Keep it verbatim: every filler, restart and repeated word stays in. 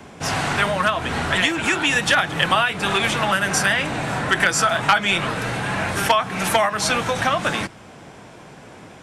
They won't help me. You you be the judge. Am I delusional and insane? Because, uh, I mean, fuck the pharmaceutical companies.